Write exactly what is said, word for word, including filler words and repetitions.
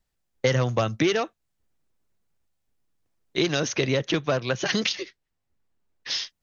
Era un vampiro y nos quería chupar la sangre.